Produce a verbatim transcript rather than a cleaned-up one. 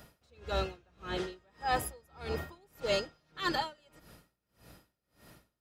Going on behind me, rehearsals are in full swing, and earlier